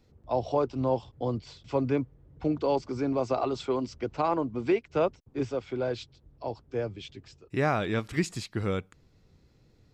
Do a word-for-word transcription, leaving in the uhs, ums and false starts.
auch heute noch. Und von dem Punkt aus gesehen, was er alles für uns getan und bewegt hat, ist er vielleicht auch der Wichtigste. Ja, ihr habt richtig gehört.